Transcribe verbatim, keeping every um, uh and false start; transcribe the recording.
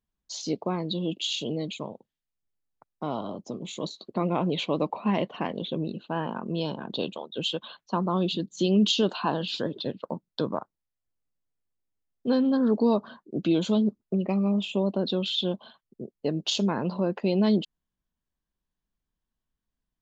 习惯就是吃那种呃，怎么说？刚刚你说的快餐就是米饭呀、面呀这种，就是相当于是精致碳水这种，对吧？那那如果比如说你你刚刚说的就是嗯吃馒头也可以，那你